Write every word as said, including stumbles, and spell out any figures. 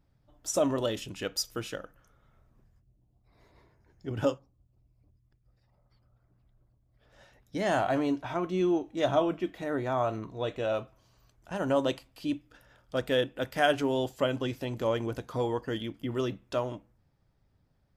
some relationships, for sure. It would help. Yeah, I mean, how do you, yeah, how would you carry on like a, I don't know, like keep like a, a casual, friendly thing going with a coworker you, you really don't